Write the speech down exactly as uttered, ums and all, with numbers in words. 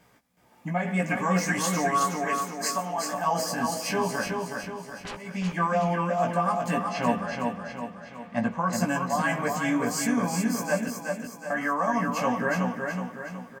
You might be at the grocery store with someone else's children, maybe your own adopted children, and a person in line with you assumes that are your own children.